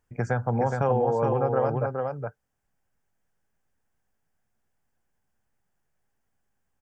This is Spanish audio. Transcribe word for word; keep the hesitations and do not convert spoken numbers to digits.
que sean famosas o alguna otra banda. Alguna otra banda.